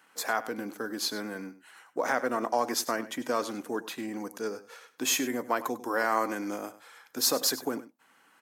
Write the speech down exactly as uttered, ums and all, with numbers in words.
what's happened in Ferguson and what happened on August ninth, two thousand fourteen with the, the shooting of Michael Brown and the, the subsequent